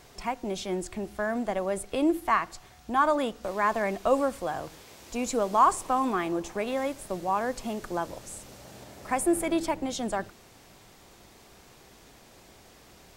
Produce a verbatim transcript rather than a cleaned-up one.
Technicians confirmed that it was in fact not a leak, but rather an overflow due to a lost phone line which regulates the water tank levels. Crescent City technicians are